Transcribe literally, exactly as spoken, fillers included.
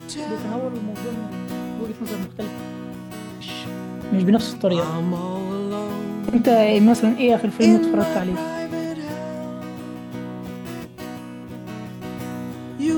بيتناول الموضوع من وجهة نظر مختلفة، مش مش بنفس الطريقة. انت مثلا ايه اخر فيلم اتفرجت عليه؟